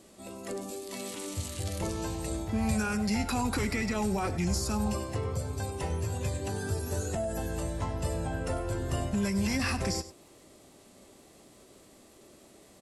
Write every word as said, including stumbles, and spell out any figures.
難以抗拒嘅誘惑軟心，令呢一刻嘅